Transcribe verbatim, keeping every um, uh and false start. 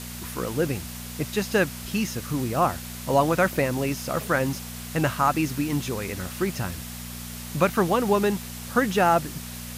for a living. It's just a piece of who we are, along with our families, our friends, and the hobbies we enjoy in our free time. But for one woman, her job